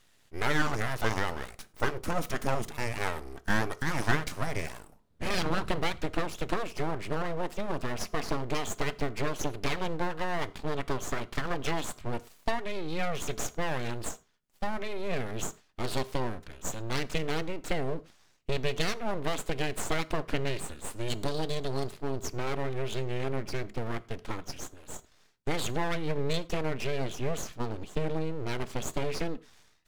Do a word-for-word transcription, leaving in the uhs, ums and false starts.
Now here's a highlight from Coast to Coast A M on iHeartRadio. And welcome back to Coast to Coast. George Noory with you with our special guest, Doctor Joseph Dellenberger, a clinical psychologist with thirty years experience, thirty years as a therapist. In nineteen ninety-two, he began to investigate psychokinesis, the ability to influence matter using the energy of directed consciousness. This very unique energy is useful in healing, manifestation,